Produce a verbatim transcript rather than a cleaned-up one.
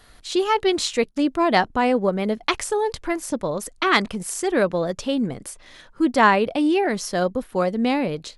She had been strictly brought up by a woman of excellent principles and considerable attainments, who died a year or so before the marriage.